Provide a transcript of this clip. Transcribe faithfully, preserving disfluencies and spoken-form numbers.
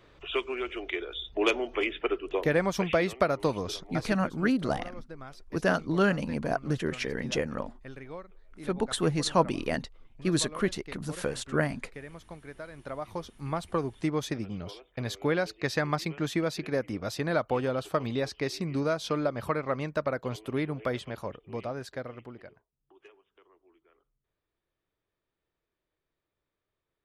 Queremos un país para todos. You cannot read Lamb without learning about literature in general. For books were his hobby, and he was a critic of the first rank. Queremos concretar en trabajos más productivos y dignos, en escuelas que sean más inclusivas y creativas, y en el apoyo a las familias, que sin duda son la mejor herramienta para construir un país mejor. Votad Esquerra Republicana.